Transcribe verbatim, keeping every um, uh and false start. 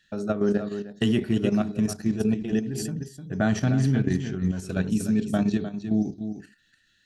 Biraz daha böyle Ege kıyılarına, Akdeniz kıyılarına gelebilirsin. E, ben şu an İzmir'de yaşıyorum mesela. İzmir bence bu